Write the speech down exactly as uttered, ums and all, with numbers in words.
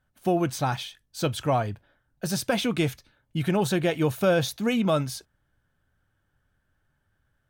forward slash subscribe. As a special gift, you can also get your first three months